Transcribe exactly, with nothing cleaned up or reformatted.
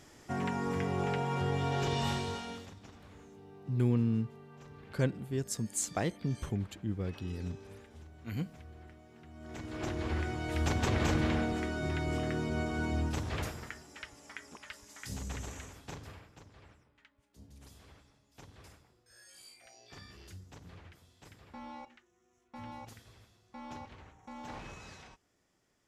Nun könnten wir zum zweiten Punkt übergehen. Mhm.